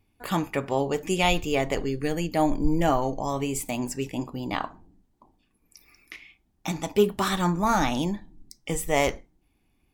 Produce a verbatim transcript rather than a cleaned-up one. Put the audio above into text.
comfortable with the idea that we really don't know all these things we think we know. And the big bottom line is that